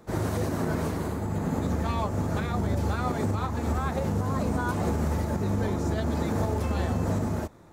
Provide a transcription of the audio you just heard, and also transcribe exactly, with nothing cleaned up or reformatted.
It's called Maui, Maui, Mahi, Mahi, Mahi, Mahi. It weighs seventy-four pounds.